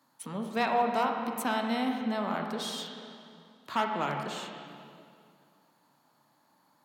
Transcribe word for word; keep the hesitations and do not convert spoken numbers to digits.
Ve orada bir tane ne vardır? Park vardır.